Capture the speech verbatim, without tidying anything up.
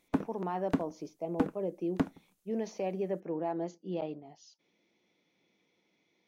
formada pel sistema operatiu i una sèrie de programes i eines.